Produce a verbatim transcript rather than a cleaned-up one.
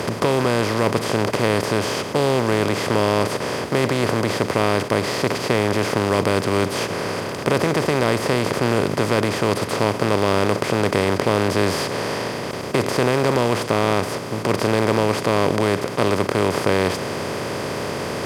Gomez, Robertson, Curtis, all really smart. Maybe even be surprised by six changes from Rob Edwards. But I think the thing I take from the, the very sort of top in the lineups and the game plans is it's an N'Gamour start, but it's an N'Gamour start with a Liverpool first